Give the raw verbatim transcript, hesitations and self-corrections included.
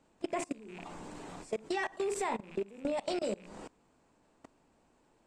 Dikasihi setiap insan di dunia ini.